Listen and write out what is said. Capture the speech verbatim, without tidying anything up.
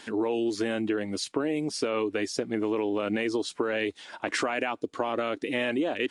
It rolls in during the spring, so they sent me the little uh, nasal spray. I tried out the product, and yeah, it